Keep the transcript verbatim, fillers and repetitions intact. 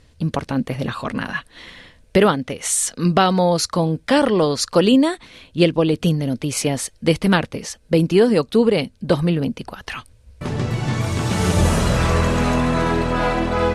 importantes de la jornada. Pero antes, vamos con Carlos Colina y el boletín de noticias de este martes, veintidós de octubre de dos mil veinticuatro.